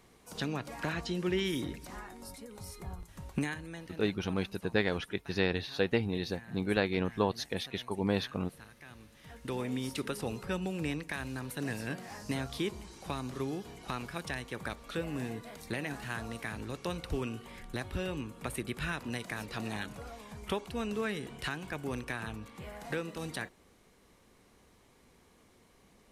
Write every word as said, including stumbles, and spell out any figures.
จังหวัดปราจีนบุรีõiguse mõistete tegevust kritiseeris, sai tehnilise ning ülekiinud loots käskis kogu meeskonnalt. โดยมีจุดประสงค์เพื่อมุ่งเน้นการนำเสนอแนวคิดความรู้ความเข้าใจเกี่ยวกับเครื่องมือและแนวทางในการลดต้นทุนและเพิ่มประสิทธิภาพในการทำงานครบถ้วนด้วยทั้งกระบวนการเริ่มต้นจาก